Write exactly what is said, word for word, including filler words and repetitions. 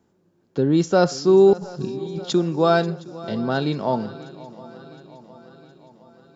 Teresa Hsu Lee Choon Guan and Mylene Ong